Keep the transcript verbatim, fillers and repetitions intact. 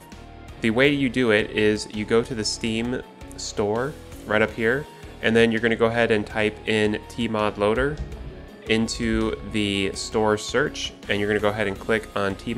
The way you do it is you go to the Steam store right up here, and then you're going to go ahead and type in Tmod Loader into the store search, and you're going to go ahead and click on Tmod